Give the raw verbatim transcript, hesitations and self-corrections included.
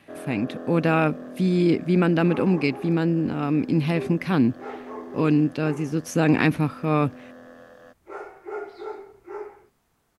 fängt oder wie, wie man damit umgeht, wie man ähm, ihnen helfen kann. Und äh, sie sozusagen einfach äh,